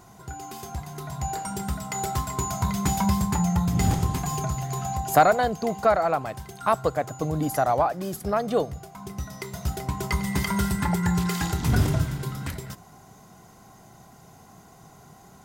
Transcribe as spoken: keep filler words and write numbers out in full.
Saranan tukar alamat. Apa kata pengundi Sarawak di Semenanjung?